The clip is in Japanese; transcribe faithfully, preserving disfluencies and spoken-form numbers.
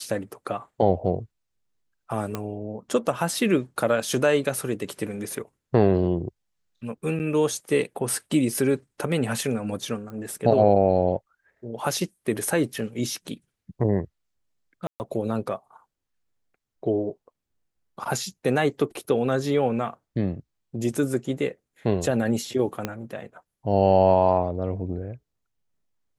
したりとか、ほうほあの、ちょっと走るから主題がそれてきてるんですよ。う。うん。あの運動して、こう、スッキリするために走るのはもちろんなんですけど、ああ、こう走ってる最中の意識うん。が、こう、なんか、こう、走ってない時と同じようなうん。地続きで、うん。じゃあ何しようかなみたいな。ああ、なるほどね。